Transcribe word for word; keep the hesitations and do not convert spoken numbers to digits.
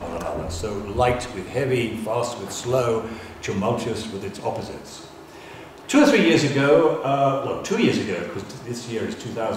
one another. So light with heavy, fast with slow, tumultuous with its opposites. Two or three years ago, uh, well, two years ago, because this year is two thousand